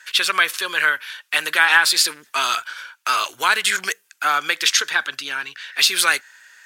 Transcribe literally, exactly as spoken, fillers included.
She had somebody filming her, and the guy asked, he said, uh, uh, why did you uh, make this trip happen, Deani? And she was like,